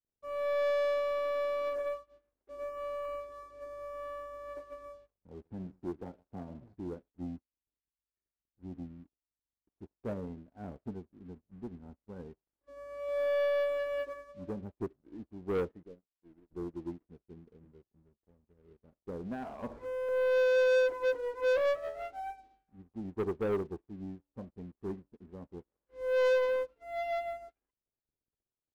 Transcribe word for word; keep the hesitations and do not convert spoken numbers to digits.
We tend to, at that time, to actually really sustain out in a, in a really nice way. You don't have to, to work against the, the weakness in, in the, in the point area of that. So now, you've, you've got available to use something, for example,